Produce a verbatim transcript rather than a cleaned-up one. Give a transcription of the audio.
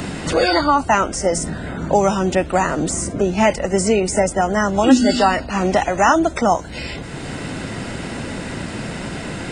Three and a half ounces or one hundred grams. The head of the zoo says they'll now monitor the giant panda around the clock